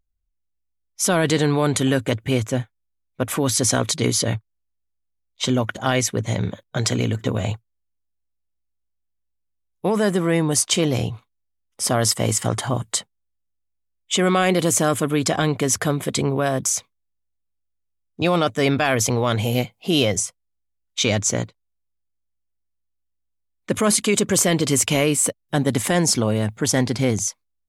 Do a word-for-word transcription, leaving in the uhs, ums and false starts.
Sara didn't want to look at Peter, but forced herself to do so. She locked eyes with him until he looked away. Although the room was chilly, Sara's face felt hot. She reminded herself of Rita Anker's comforting words. "You're not the embarrassing one here, he is," she had said. The prosecutor presented his case, and the defense lawyer presented his.